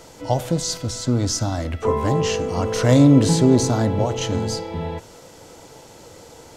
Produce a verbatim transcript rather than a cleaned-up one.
Office for Suicide Prevention. Our trained suicide watchers